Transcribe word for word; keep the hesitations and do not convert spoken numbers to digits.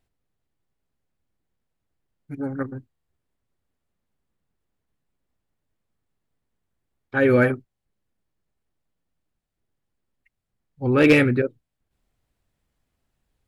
ايوه ايوه. والله جامد يا اسطى.